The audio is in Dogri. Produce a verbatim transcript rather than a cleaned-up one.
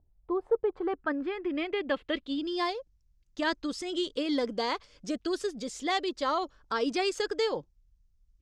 तुस पिछले पंजें दिनें दे दफतर की निं आए? क्या तुसें गी एह् लगदा ऐ जे तुस जिसलै बी चाहो आई जाई सकदे ओ?